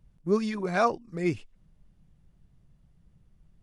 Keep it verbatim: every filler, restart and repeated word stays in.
Will you help me?